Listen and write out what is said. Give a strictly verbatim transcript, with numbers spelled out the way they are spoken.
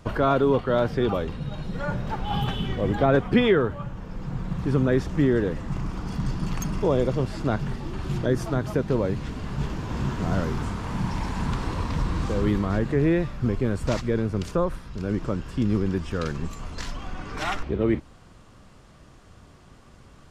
Avocado across here, boy. Well, we call it pear. See some nice pear there. Oh, I got some snack. Nice snack set away. Alright. So we in my hiker here, making a stop getting some stuff, and then we continue in the journey. You know, we